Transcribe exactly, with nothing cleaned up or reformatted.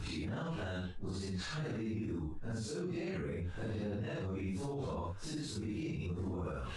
She now planned was entirely new and so daring that it had never been thought of since the beginning of the world.